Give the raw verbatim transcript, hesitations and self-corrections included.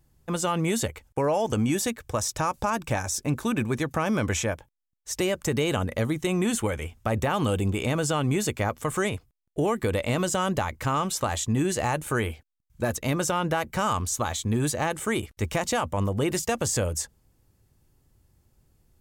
Amazon Music, for all the music plus top podcasts included with your Prime membership. Stay up to date on everything newsworthy by downloading the Amazon Music app for free or go to amazon.com slash news ad free. That's amazon.com slash news ad free to catch up on the latest episodes.